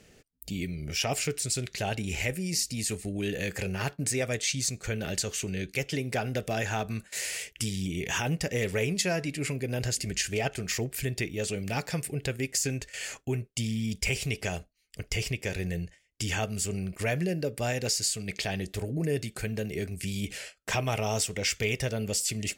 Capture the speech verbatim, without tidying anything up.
Die im Scharfschützen sind klar die Heavies, die sowohl äh, Granaten sehr weit schießen können, als auch so eine Gatling-Gun dabei haben. Die Hunter, äh, Ranger, die du schon genannt hast, die mit Schwert und Schrotflinte eher so im Nahkampf unterwegs sind. Und die Techniker und Technikerinnen, die haben so einen Gremlin dabei, das ist so eine kleine Drohne, die können dann irgendwie Kameras oder später dann, was ziemlich